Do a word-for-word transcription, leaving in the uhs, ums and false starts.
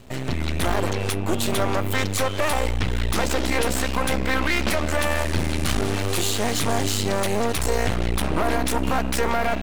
Gucci na my feet today, maisha kila siku ni birika mzee. Kishash maisha yote, mara tupate mara